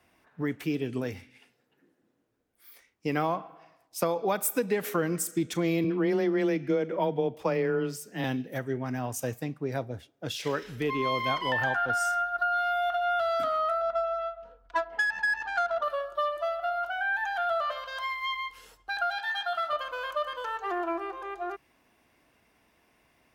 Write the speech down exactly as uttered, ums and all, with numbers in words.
repeatedly. You know? So what's the difference between really, really good oboe players and everyone else? I think we have a, a short video that will help us.